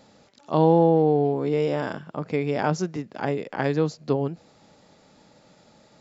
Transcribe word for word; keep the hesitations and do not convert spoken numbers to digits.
Oh, yeah, yeah. Okay, okay. I also did. I I just don't.